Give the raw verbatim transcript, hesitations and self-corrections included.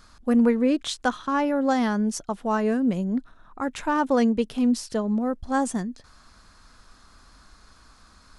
When we reached the higher lands of Wyoming, our traveling became still more pleasant.